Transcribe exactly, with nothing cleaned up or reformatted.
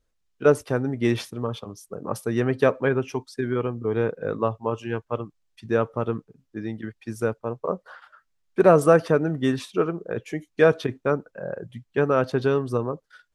Biraz kendimi geliştirme aşamasındayım. Aslında yemek yapmayı da çok seviyorum. Böyle e, lahmacun yaparım, pide yaparım, dediğin gibi pizza yaparım falan. Biraz daha kendimi geliştiriyorum. E, çünkü gerçekten e, dükkanı açacağım zaman